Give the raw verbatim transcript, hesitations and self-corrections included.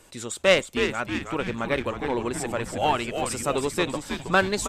sospetti, addirittura che magari qualcuno lo volesse fare fuori, che fosse stato costretto, ma nessuno